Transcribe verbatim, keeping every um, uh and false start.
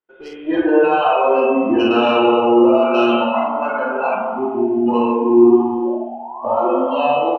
سيدنا ونبينا ومولانا محمدا عبده ورسوله قال الله